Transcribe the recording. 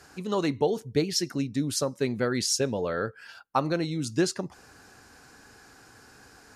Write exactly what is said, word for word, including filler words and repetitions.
even though they both basically do something very similar, I'm going to use this component